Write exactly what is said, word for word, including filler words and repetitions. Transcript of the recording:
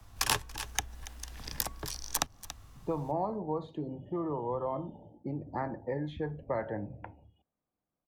The mall was to include a Voron in an L-shaped pattern.